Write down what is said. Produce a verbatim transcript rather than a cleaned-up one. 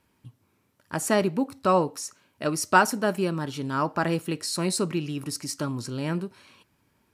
A série Book Talks é o espaço da Via Marginal para reflexões sobre livros que estamos lendo